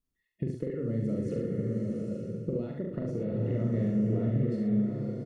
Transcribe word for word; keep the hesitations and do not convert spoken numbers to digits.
His fate remains uncertain. The lack of precedent of young men lacking